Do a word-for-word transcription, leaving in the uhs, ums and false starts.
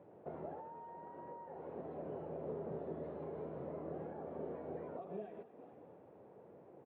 Up next,